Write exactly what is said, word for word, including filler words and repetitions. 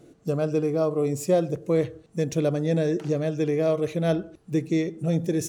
llamé al delegado provincial, después dentro de la mañana llamé al delegado regional, de que nos interesa